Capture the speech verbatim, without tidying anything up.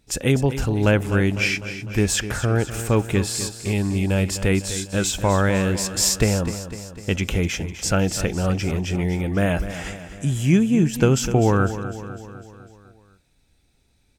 It's able to leverage this current focus in the United States as far as STEM education, science, technology, engineering, and math. You use those for